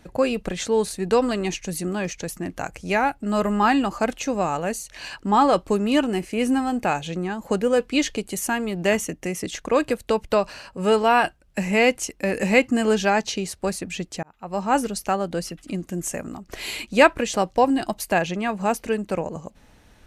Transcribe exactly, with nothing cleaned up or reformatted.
якої прийшло усвідомлення, що зі мною щось не так. Я нормально харчувалась, мала помірне фізнавантаження, ходила пішки ті самі десять тисяч кроків, тобто вела геть, геть нележачий спосіб життя, а вага зростала досить інтенсивно. Я пройшла повне обстеження в гастроентеролога.